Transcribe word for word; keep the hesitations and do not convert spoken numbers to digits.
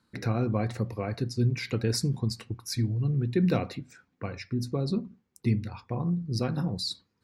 Dialektal weit verbreitet sind stattdessen Konstruktionen mit dem Dativ, beispielsweise „dem Nachbarn sein Haus“.